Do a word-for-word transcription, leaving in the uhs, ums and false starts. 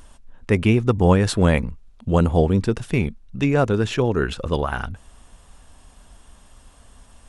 They gave the boy a swing, one holding to the feet, the other the shoulders of the lad.